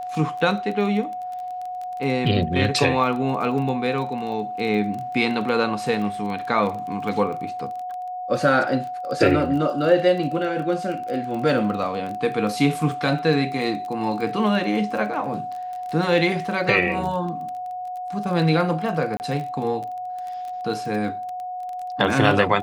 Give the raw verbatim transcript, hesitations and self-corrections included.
frustrante, creo yo. Eh, ver sí. como algún, algún bombero como eh, pidiendo plata, no sé, en un supermercado, no recuerdo haber visto. O sea, en, o sea sí. no, no, no debe tener ninguna vergüenza el, el bombero, en verdad, obviamente, pero sí es frustrante de que como que tú no deberías estar acá, güey. Tú no deberías estar acá sí. como puta mendigando plata, ¿cachai? Como, entonces... Al final de cuentas